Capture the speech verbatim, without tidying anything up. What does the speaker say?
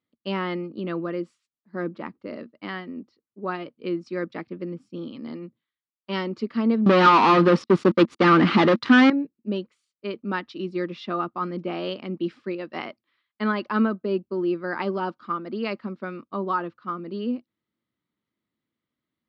and, you know, what is her objective and what is your objective in the scene. And and to kind of nail all of those specifics down ahead of time makes it much easier to show up on the day and be free of it. And like, I'm a big believer. I love comedy. I come from a lot of comedy.